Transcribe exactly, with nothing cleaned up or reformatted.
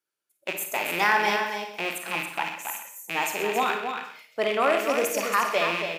It's dynamic and it's complex, and that's what we want. But in order for this to happen,